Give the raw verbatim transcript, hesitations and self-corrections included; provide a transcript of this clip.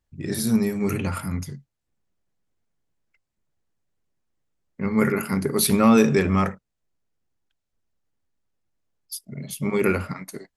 Y ese sonido es muy relajante, es muy relajante. O si no, de- del mar, es muy relajante.